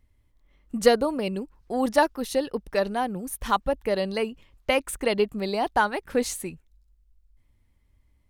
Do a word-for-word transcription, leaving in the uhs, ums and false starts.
ਜਦੋਂ ਮੈਨੂੰ ਊਰਜਾ ਕੁਸ਼ਲ ਉਪਕਰਨਾਂ ਨੂੰ ਸਥਾਪਤ ਕਰਨ ਲਈ ਟੈਕਸ ਕ੍ਰੈਡਿਟ ਮਿਲਿਆ ਤਾਂ ਮੈਂ ਖੁਸ਼ ਸੀ।